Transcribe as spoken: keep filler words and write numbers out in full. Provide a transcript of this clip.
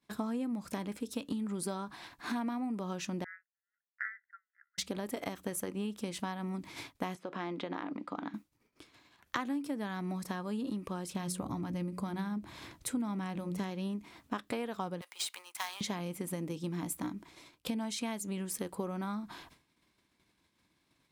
های مختلفی که این روزا هممون باهاشون در مشکلات اقتصادی کشورمون دست و پنجه نرم میکنم. الان که دارم محتوای این پادکست رو آماده میکنم تو نامعلوم ترین و غیر قابل پیش بینی ترین شرایط زندگیم هستم که ناشی از ویروس کرونا